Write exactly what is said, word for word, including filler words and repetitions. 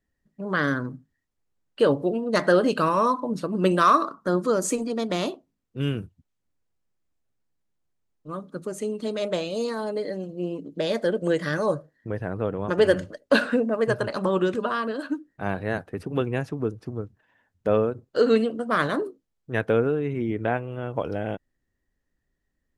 Nhưng mà kiểu cũng nhà tớ thì có không chỉ có một mình nó, tớ vừa sinh thêm em bé, Ừ. đúng không? Tớ vừa sinh thêm em bé ờ, nên ừ, bé tớ được mười tháng rồi. Mười tháng rồi đúng Mà bây giờ không? mà bây giờ tớ lại có bầu đứa thứ ba nữa. À thế à, thế chúc mừng nhá, chúc mừng, chúc mừng. Tớ, Ừ nhưng vất vả lắm. nhà tớ thì đang ờ, gọi là